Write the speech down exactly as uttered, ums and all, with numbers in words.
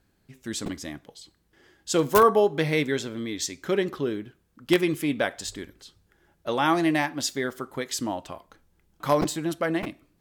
through some examples. So verbal behaviors of immediacy could include giving feedback to students, allowing an atmosphere for quick small talk, calling students by name,